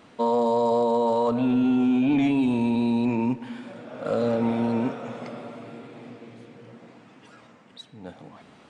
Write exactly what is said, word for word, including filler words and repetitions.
الضالين آمين. بسم الله الرحمن الرحيم.